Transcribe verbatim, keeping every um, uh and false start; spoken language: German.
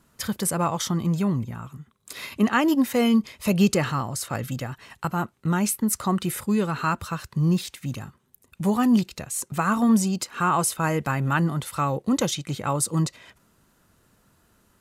trifft es aber auch schon in jungen Jahren. In einigen Fällen vergeht der Haarausfall wieder, aber meistens kommt die frühere Haarpracht nicht wieder. Woran liegt das? Warum sieht Haarausfall bei Mann und Frau unterschiedlich aus und